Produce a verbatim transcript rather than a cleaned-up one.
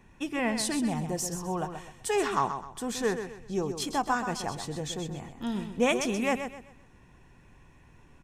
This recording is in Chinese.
一个人睡眠的时候了，最好就是有七到八个小时的睡眠。嗯，年纪越